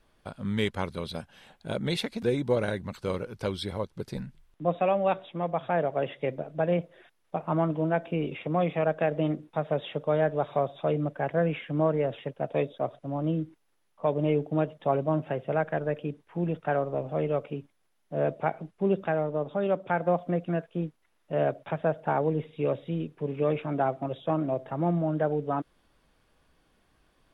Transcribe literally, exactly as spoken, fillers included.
میپردازه. میشه که در این باره یک مقدار توضیحات بتین؟ با سلام، وقت شما بخیر آقای شکیب. بله، همان گونه که شما اشاره کردین، پس از شکایت و خواستهای مکرر شماری از شرکت‌های ساختمانی، کابینه حکومت طالبان فیصله کرده که پول قراردادهایی را که پول قراردادهایی را پرداخت میکند که پس از تحول سیاسی پروژه‌هایشان در افغانستان ناتمام مانده بود و